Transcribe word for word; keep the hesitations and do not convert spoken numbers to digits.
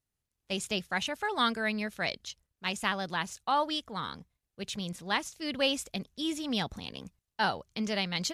They stay fresher for longer in your fridge. My salad lasts all week long, which means less food waste and easy meal planning. Oh, and did I mention